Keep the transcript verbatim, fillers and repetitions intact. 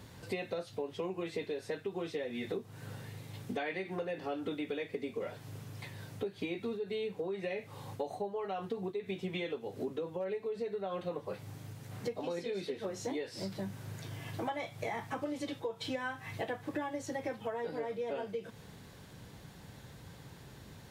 এটা স্পন্সৰ কৰিছে এটা এক্সেপ্ট কৰিছে আইডিয়াটো ডাইৰেক্ট মানে ধানটো দি পেলাই খেতি কৰা তো হেতু যদি হৈ যায় অসমৰ নামটো গুটে পৃথিৱীয়ে ল'ব উদ্ধৱ ভৰালে কৈছে এটো ডাঙৰ কথা নহয় মই এটো হৈছে yes মানে আপুনি যদি কঠিয়া এটা ফুটা নিচিনাকে ভৰাই ভৰাই দিয়ে এডাল দিগ